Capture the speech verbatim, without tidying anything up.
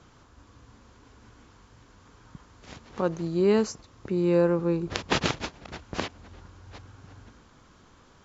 подъезд первый